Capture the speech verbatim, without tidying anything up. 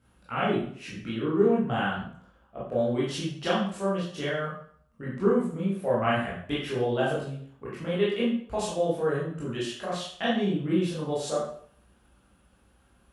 I should be a ruined man. Upon which he jumped from his chair, reproved me for my habitual levity, which made it impossible for him to discuss any reasonable sub...